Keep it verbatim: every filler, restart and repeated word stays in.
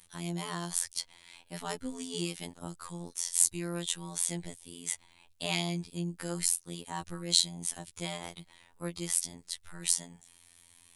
I am asked if I believe in occult spiritual sympathies and in ghostly apparitions of dead or distant persons.